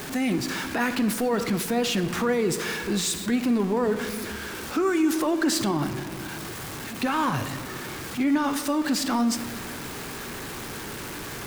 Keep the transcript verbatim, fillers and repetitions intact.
things, back and forth, confession, praise, speaking the word. Who are you focused on? God. You're not focused on